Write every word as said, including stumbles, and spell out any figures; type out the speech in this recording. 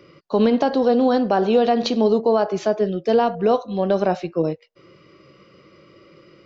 Komentatu genuen balio erantsi moduko bat izaten dutela blog monografikoek.